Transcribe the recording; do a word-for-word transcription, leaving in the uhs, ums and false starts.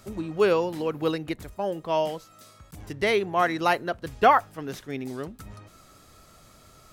we will, Lord willing, get to phone calls. Today, Marty lighting up the dark from the screening room.